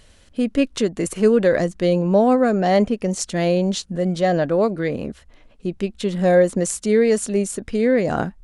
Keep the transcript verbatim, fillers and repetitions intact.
He pictured this Hilda as being more romantic and strange than Janet Orgreave. He pictured her as mysteriously superior,